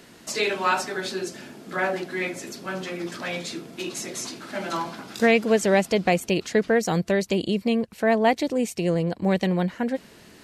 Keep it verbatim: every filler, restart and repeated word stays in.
State of Alaska versus Bradley Griggs, it's one J twenty-two eight sixty criminal. Grigg was arrested by state troopers on Thursday evening for allegedly stealing more than one hundred